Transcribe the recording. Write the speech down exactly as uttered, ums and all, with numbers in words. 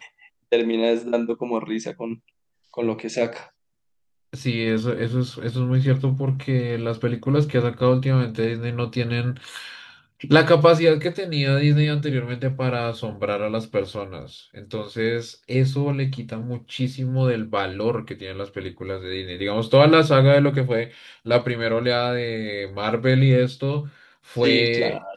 termina es dando como risa con, con lo que saca. Sí, eso, eso es, eso es muy cierto porque las películas que ha sacado últimamente Disney no tienen la capacidad que tenía Disney anteriormente para asombrar a las personas. Entonces, eso le quita muchísimo del valor que tienen las películas de Disney. Digamos, toda la saga de lo que fue la primera oleada de Marvel y esto Sí, fue claro.